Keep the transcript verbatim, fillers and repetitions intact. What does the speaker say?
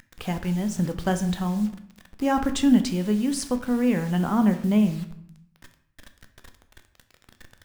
happiness and a pleasant home, the opportunity of a useful career and an honored name.